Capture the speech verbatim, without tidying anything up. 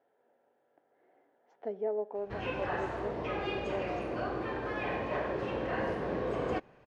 стоял около нашего дома.